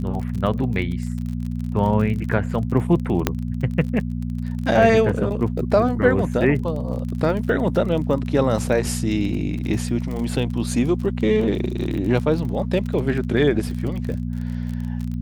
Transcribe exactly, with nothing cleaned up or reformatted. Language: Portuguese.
no final do mês. Então, uma indicação pro futuro. É, eu, eu, eu tava me perguntando, eu tava me perguntando mesmo quando que ia lançar esse, esse último Missão Impossível, porque já faz um bom tempo que eu vejo o trailer desse filme, cara.